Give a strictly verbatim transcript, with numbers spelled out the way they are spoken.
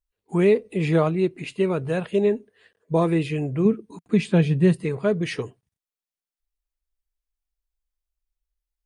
Wê ji aliyê piştêva derxînin, bavê jindûr û pişta ji destên xwe bişon.